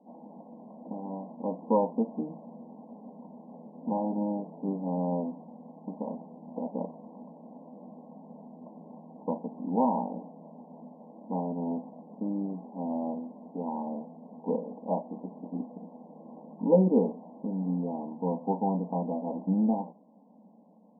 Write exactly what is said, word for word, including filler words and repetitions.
uh, like twelve fifty. Minus, we have, okay, back up. twelve fifty y minus we have y squared after distribution. Later in the um, book, we're going to find out how to math